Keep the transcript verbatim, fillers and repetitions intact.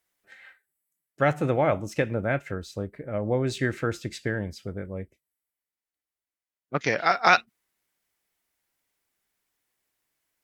Breath of the Wild. Let's get into that first. Like, uh, what was your first experience with it like? Okay, I, I